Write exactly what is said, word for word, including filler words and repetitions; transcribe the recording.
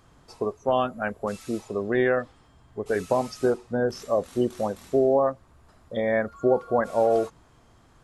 for the front, nine point two for the rear, with a bump stiffness of three point four and four point oh